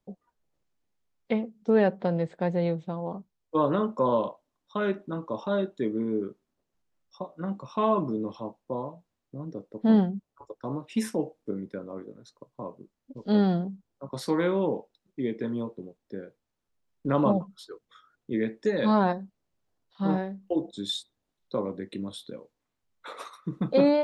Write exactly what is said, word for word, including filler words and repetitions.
え、どうやったんですか、じゃあ、ゆうさんは。は、なんか、生え、なんか生えてる、は、なんかハーブの葉っぱなんだったかな。なんうん、かたま、ヒソップみたいなのあるじゃないですか、ハーブ。わうかる。ん。なんかそれを入れてみようと思って、生なんでお、すよ。入れて、はい、なんかはい。放置したらできましたよ。え